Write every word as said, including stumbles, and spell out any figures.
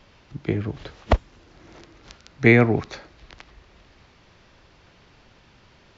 бейрут бейрут